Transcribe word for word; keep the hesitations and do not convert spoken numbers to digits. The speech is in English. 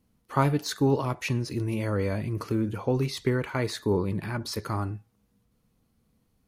Private school options in the area include Holy Spirit High School in Absecon.